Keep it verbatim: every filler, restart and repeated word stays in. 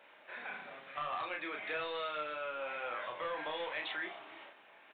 Uh, I'm going to do a Della, a barrel bowl entry.